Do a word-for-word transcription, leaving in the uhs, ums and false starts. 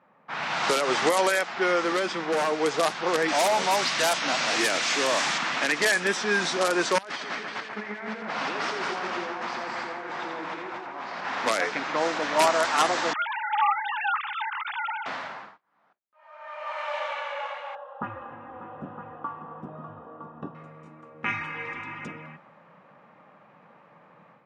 So that was well after the reservoir was operational. Oh, most definitely. Yeah, sure. And again, this is uh, this arch. This is one of the access doors. Right. Control the water out of the.